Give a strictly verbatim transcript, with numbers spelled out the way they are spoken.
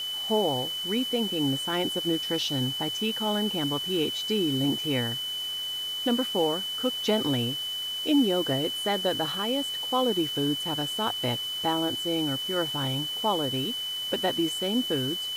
Whole, Rethinking the Science of Nutrition by T. Colin Campbell, P H D, linked here. Number four, Cook Gently. In yoga, it's said that the highest quality foods have a sattvic, balancing or purifying, quality, but that these same foods,